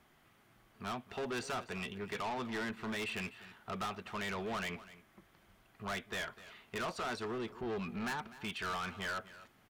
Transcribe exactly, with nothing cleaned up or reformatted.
Well, pull this up and you'll get all of your information about the tornado warning right there. It also has a really cool map feature on here